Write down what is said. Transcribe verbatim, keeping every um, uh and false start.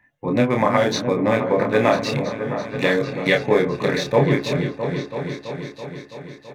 Вони вимагають складної координації, для якої використовуються